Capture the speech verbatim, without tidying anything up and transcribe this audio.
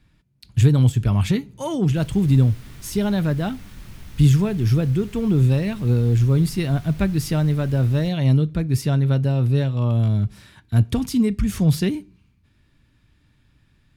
Je vais dans mon supermarché. Oh, je la trouve, dis donc. Sierra Nevada. Puis je vois, je vois deux tons de vert. Euh, je vois une, un, un pack de Sierra Nevada vert et un autre pack de Sierra Nevada vert, euh, un tantinet plus foncé.